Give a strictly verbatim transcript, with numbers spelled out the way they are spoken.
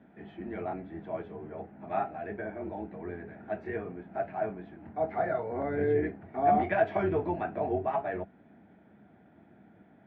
你選就諗住再做肉係嘛？嗱，你俾香港島咧，你哋阿姐去咪，阿太去咪選？阿太又去。咁而家係吹到公民黨好巴閉咯。